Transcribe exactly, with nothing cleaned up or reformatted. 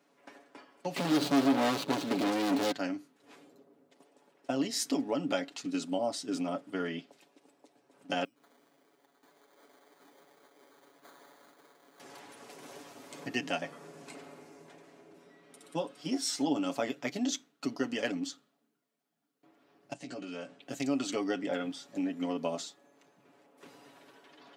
Hopefully this isn't all supposed to be going the entire time. At least the run back to this boss is not very bad. I did die. Well, he is slow enough. I, I can just go grab the items. I think I'll do that. I think I'll just go grab the items and ignore the boss.